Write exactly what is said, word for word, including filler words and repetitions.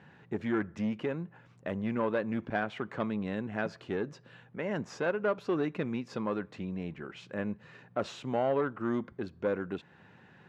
If you're a deacon and you know that new pastor coming in has kids, man, set it up so they can meet some other teenagers. And a smaller group is better to